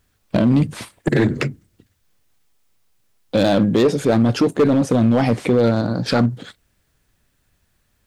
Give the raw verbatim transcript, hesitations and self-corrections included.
فاهمني؟ آه، بيصف لما تشوف كده مثلا واحد كده شاب